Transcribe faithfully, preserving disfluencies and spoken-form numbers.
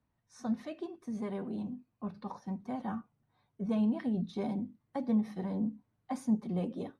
Ṣṣenf-agi n tezrawin ur ṭṭuqqtent ara, d ayen i ɣ-yeǧǧan ad d-nefren asentel-agi.